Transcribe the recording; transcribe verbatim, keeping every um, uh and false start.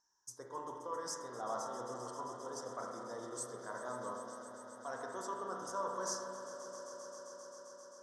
este, conductores en la base y otros dos conductores y a partir de ahí los esté cargando para que todo sea automatizado, pues.